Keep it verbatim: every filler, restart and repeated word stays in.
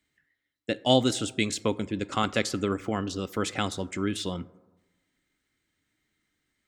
that all this was being spoken through the context of the reforms of the First Council of Jerusalem.